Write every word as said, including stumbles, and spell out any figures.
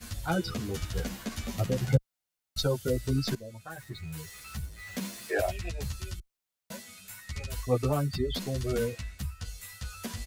uitgelokt werd. Maar dat ik zoveel politie bij elkaar gezien heb. Ja. In een kwadrantje stonden